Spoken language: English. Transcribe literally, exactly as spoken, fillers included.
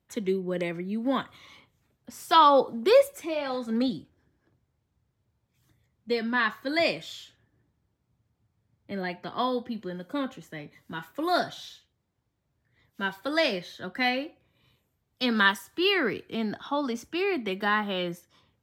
to do whatever you want. So this tells me that my flesh, and like the old people in the country say, my flush, my flesh, okay, and my spirit and the Holy Spirit that God has